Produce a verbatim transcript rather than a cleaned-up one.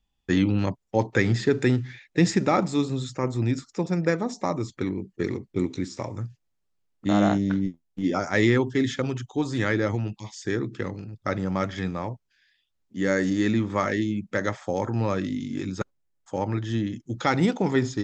Tem uma potência, tem, tem cidades hoje nos Estados Unidos que estão sendo devastadas pelo, pelo, pelo cristal, né? Caraca. E, e a- aí é o que eles chamam de cozinhar. Ele arruma um parceiro, que é um carinha marginal, e aí ele vai pegar a fórmula e eles a fórmula de. O carinha convence